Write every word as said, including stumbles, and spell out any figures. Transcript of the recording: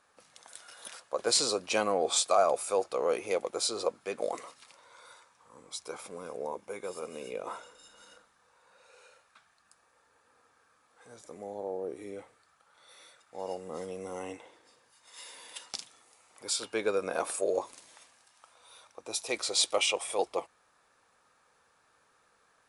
But this is a general style filter right here, but this is a big one. Um, it's definitely a lot bigger than the, uh, here's the model right here, model ninety-nine. This is bigger than the F four, but this takes a special filter.